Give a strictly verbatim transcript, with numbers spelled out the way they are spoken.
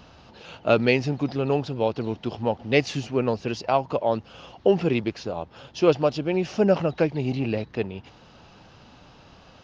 Uh, mense in Koetlanong se water word toegemaak, net soos Oornans, is elke aand om vir Riebeeck se hap. So as Matshabeng nie vinnig na kyk na hierdie lekke nie,